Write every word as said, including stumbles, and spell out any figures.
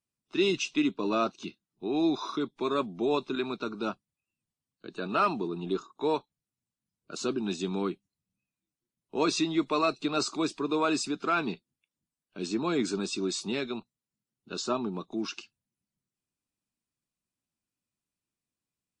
Три-четыре палатки. Ух, и поработали мы тогда. Хотя нам было нелегко, особенно зимой. Осенью палатки насквозь продувались ветрами, а зимой их заносило снегом до самой макушки.